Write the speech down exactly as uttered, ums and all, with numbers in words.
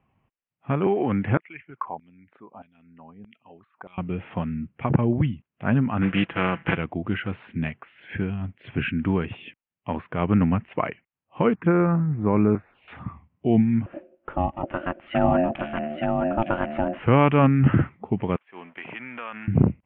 Hallo und herzlich willkommen zu einer neuen Ausgabe von Papa Oui, deinem Anbieter pädagogischer Snacks für zwischendurch. Ausgabe Nummer zwei. Heute soll es um Kooperation, Kooperation, Kooperation fördern, Kooperation behindern